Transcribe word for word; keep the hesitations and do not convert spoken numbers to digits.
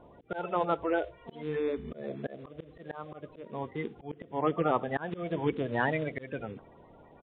സാറിന് വന്നപ്പോൾ ഈ എമർജൻസി ലാമ്പ് അടിച്ച് നോക്കി പൂറ്റി പുറകെ കൂടെ അപ്പം ഞാൻ ചോദിച്ച പൂറ്റി ഞാനിങ്ങനെ കേട്ടിട്ടുണ്ട്.